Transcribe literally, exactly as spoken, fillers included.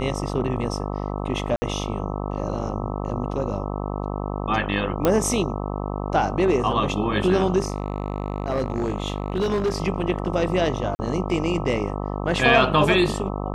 essa sobrevivência que os caras tinham. Era, é muito legal. Maneiro. Mas assim, tá, beleza. Alagoas, mas tu ainda né? não decidi... Alagoas. Tu ainda não decidiu pra onde é que tu vai viajar, né? Nem tem nem ideia. Mas fala, é, talvez... Fala sobre...